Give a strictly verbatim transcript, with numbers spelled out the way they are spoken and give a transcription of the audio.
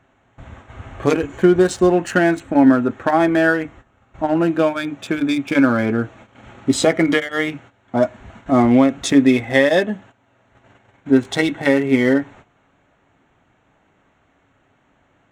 put it through this little transformer, the primary only going to the generator. The secondary I, um, went to the head, the tape head here,